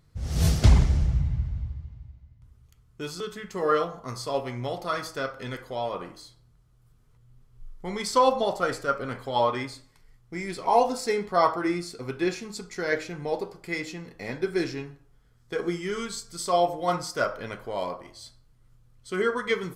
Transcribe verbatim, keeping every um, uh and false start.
This is a tutorial on solving multi-step inequalities. When we solve multi-step inequalities, we use all the same properties of addition, subtraction, multiplication, and division that we use to solve one-step inequalities. So here we're given